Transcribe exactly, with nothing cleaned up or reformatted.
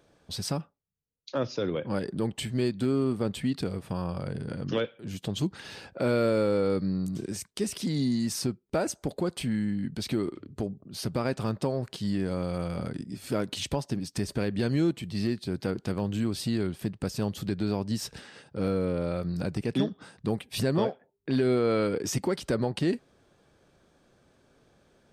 C'est ça? Un seul, ouais. Ouais. Donc tu mets deux vingt-huit, enfin euh, ouais. juste en dessous. Euh, qu'est-ce qui se passe? Pourquoi tu? Parce que pour ça paraît être un temps qui, euh, qui je pense, t'espérais bien mieux. Tu disais, t'as, t'as vendu aussi le fait de passer en dessous des deux heures dix euh, à Decathlon. Mmh. Donc finalement, ouais. le, c'est quoi qui t'a manqué?